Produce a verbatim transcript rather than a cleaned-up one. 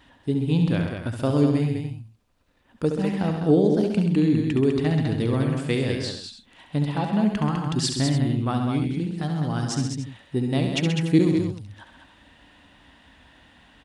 then hinder a fellow being. But they have all they can do to attend to their own affairs, and have no time to spend in minutely analysing the nature and feeling